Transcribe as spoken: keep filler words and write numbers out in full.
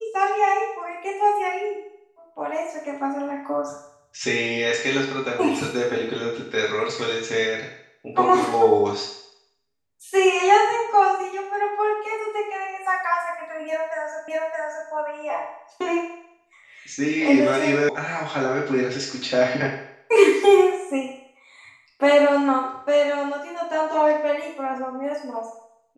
Y sale ahí, ¿por qué estás ahí? Por eso es que pasan las cosas. Sí, es que los protagonistas de películas de terror suelen ser un poco Como, bobos. sí, ellos hacen cosas y yo, pero ¿por qué tú te quedas en esa casa que te dijeron que no se, dijeron que no se podía? Sí, no, Entonces, digo, ah, ojalá me pudieras escuchar. sí, pero no, pero no tiendo tanto a ver películas, lo mío es más